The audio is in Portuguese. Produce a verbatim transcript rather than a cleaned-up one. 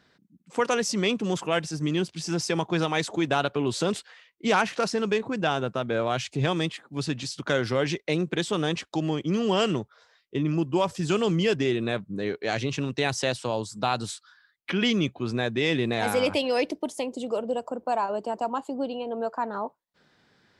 fortalecimento muscular desses meninos precisa ser uma coisa mais cuidada pelo Santos, e acho que está sendo bem cuidada, tá, Bel? Eu acho que realmente o que você disse do Caio Jorge é impressionante como em um ano ele mudou a fisionomia dele, né? A gente não tem acesso aos dados clínicos, né, dele, né? Mas ele tem oito por cento de gordura corporal. Eu tenho até uma figurinha no meu canal